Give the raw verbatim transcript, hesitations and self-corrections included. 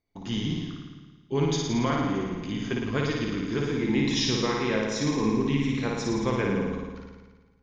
und Humanbiologie finden heute die Begriffe genetische Variation und Modifikation Verwendung.